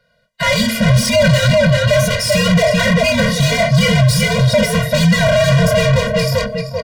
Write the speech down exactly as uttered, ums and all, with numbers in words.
Ahí funciona la sección de radiología y erupción, Josefina Ramos de Cortijo.